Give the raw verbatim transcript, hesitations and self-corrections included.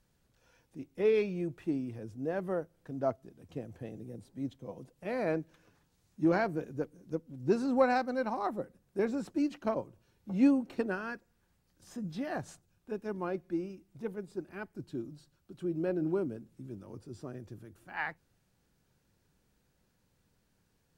The A A U P has never conducted a campaign against speech codes, and you have the, the, the, this is what happened at Harvard. There's a speech code. You cannot suggest that there might be difference in aptitudes between men and women, even though it's a scientific fact.